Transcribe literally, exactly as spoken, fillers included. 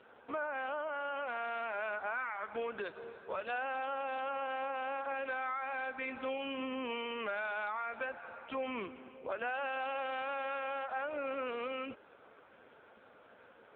ما أعبد ولا أنا عابد ما عبدتم ولا